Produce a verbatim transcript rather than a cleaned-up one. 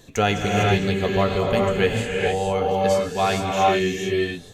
driving around like a Barbell bench press, or this is why you should